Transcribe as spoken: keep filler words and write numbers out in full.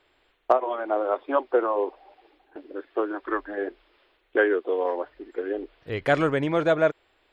algo de navegación, pero esto yo creo que, que ha ido todo bastante bien. Eh, Carlos, venimos de hablar